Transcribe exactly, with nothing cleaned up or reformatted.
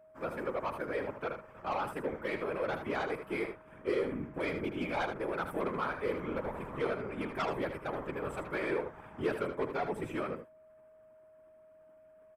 siendo capaces de demostrar avances concretos en obras viales que eh, pueden mitigar de buena forma el, la congestión y el caos vial que estamos teniendo en San Pedro, y eso en contraposición